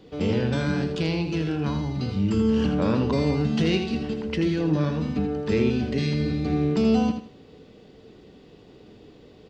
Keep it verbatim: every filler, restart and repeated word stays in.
And I can't get along with you. I'm gonna take you to your mama, baby.